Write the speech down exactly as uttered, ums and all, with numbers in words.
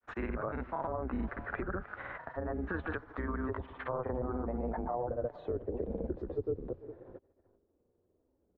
the button on the computer, and then this is just due to the charging and remaining and power that's circulating.